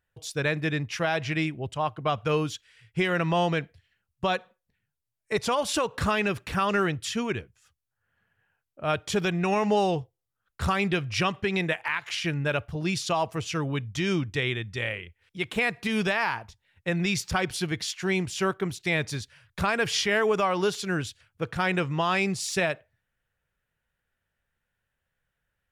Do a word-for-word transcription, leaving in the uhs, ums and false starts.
that ended in tragedy. We'll talk about those here in a moment. But it's also kind of counterintuitive uh, to the normal kind of jumping into action that a police officer would do day to day. You can't do that in these types of extreme circumstances. Kind of share with our listeners the kind of mindset